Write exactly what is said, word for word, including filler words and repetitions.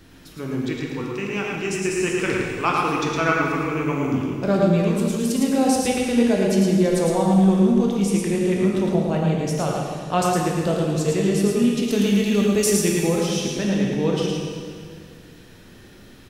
Spune Energetic Oltenia, este secret la solicitarea Guvernului României. Radu Miruță susține că aspectele care țin de viața oamenilor nu pot fi secrete într-o companie de stat. Astfel, deputatul U S R le solicită liderilor P S D Gorj și P N L Gorj